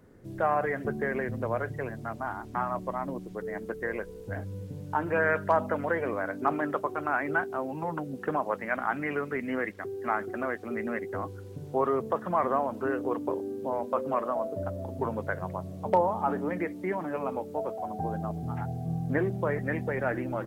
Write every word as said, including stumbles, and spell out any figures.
ஆறு எண்பத்தி ஏழு இருந்த வறட்சியில் என்னன்னா, நான் அப்ப ராணுவத்துக்கு போயிட்டேன், எண்பத்தி ஏழு இருந்தேன். அங்க பார்த்த முறைகள் வேற. நம்ம இந்த பக்கம்னா என்ன இன்னொன்னு முக்கியமா பாத்தீங்கன்னா, அன்னிலிருந்து இன்னி வரைக்கும், நான் சின்ன வயசுல இருந்து இன்னி வரைக்கும் ஒரு பசுமாடு தான் வந்து ஒரு பசுமாடு தான் வந்து குடும்பத்தை காப்பாங்க. அப்போ அதுக்கு வேண்டிய தீவனங்கள் நம்ம போக்கஸ் பண்ணும்போது என்ன ஆகும்னா, நெல் பயிர் நெல் பயிரை அதிகமா